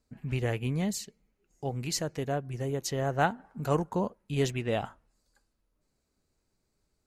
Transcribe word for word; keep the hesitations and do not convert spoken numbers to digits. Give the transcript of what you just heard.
Bira eginez, ongizatera bidaiatzea da gaurko ihesbidea.